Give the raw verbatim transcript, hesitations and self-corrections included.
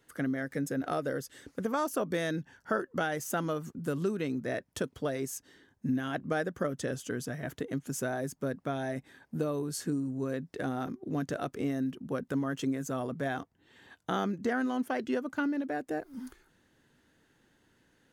African Americans and others. But they've also been hurt by some of the looting that took place, not by the protesters, I have to emphasize, but by those who would um, want to upend what the marching is all about. Um, Darren Lonefight, do you have a comment about that?